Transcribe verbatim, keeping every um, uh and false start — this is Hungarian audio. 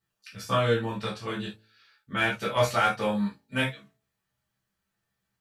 Ezt nagyon jól mondtad, hogy mert azt látom, ne,